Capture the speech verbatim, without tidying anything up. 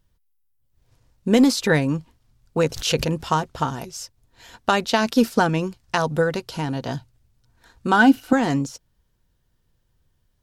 Ministering with Chicken Pot Pies by Jackie Fleming, Alberta, Canada. My friends,